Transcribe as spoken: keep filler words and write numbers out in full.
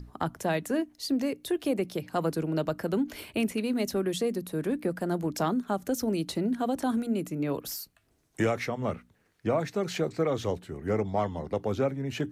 aktardı. Şimdi Türkiye'deki hava durumuna bakalım. N T V Meteoroloji Editörü Gökhan Abur'dan hafta sonu için hava tahminini dinliyoruz. İyi akşamlar. Yağışlar sıcaklıkları azaltıyor. Yarın Marmara'da, pazar günü ise